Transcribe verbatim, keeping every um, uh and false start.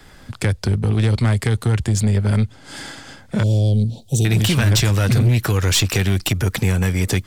kettőből. Ugye ott Michael Curtiz néven. Um, Én kíváncsian váltam, mikorra sikerül kibökni a nevét, hogy